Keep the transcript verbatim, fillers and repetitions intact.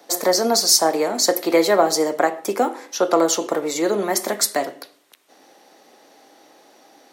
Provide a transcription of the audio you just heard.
La destresa necessària s'adquireix a base de pràctica sota la supervisió d'un mestre expert.